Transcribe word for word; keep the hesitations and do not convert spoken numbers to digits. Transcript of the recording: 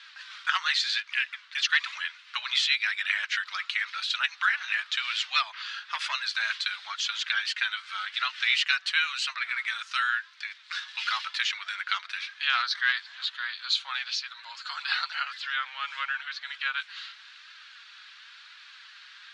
How nice is it? It's great to win, but when you see a guy get a hat trick like Cam does tonight, and Brandon had two as well, how fun is that to watch those guys kind of, uh, you know, they each got two, is somebody going to get a third, the little competition within the competition? Yeah, it was great. It was great. It was funny to see them both going down there on a three on one, wondering who's going to get it.